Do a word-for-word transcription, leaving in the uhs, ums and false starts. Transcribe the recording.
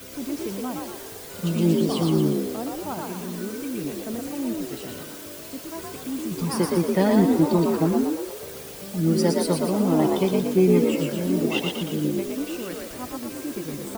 Producing light. Dans cet état, nous contemplons, nous absorbons dans la qualité naturelle de chaque élément.